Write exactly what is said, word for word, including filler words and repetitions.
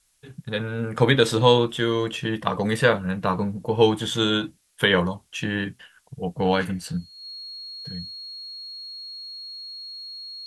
嗯，COVID 的时候就去打工一下，然后打工过后就是飞了咯，去国国外公司。对。